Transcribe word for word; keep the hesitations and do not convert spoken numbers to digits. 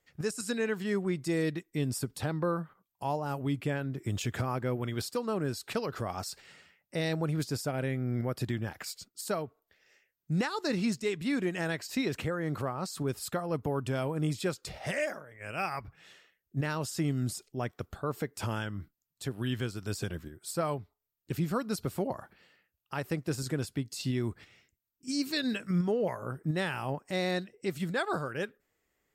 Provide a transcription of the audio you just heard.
This is an interview we did in September, All Out Weekend in Chicago, when he was still known as Killer Kross, and when he was deciding what to do next. So now that he's debuted in N X T as Karrion Kross with Scarlett Bordeaux, and he's just tearing it up, now seems like the perfect time to revisit this interview. So if you've heard this before, I think this is going to speak to you even more now. And if you've never heard it,